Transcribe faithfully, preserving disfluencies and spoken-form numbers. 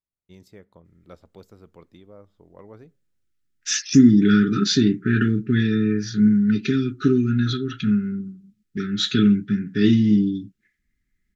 experiencia con las apuestas deportivas o algo así? Sí, la verdad sí, pero pues me quedo crudo en eso porque mm, digamos que lo intenté y